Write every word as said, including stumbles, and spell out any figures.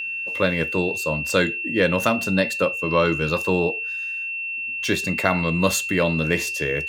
plenty of thoughts on. So, yeah, Northampton next up for Rovers. I thought Tristan Cameron must be on the list here.